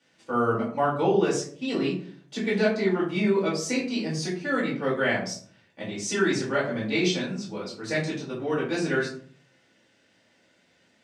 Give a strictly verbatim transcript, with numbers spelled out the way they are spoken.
Firm Margolis Healy to conduct a review of safety and security programs, and a series of recommendations was presented to the Board of Visitors